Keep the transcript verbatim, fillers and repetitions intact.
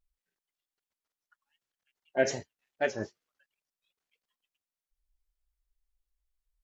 अच्छा अच्छा अच्छा।